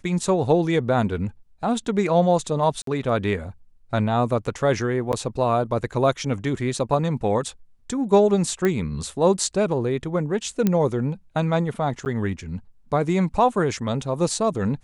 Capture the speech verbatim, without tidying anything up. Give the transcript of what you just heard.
been so wholly abandoned as to be almost an obsolete idea, and now that the Treasury was supplied by the collection of duties upon imports, two golden streams flowed steadily to enrich the northern and manufacturing region by the impoverishment of the southern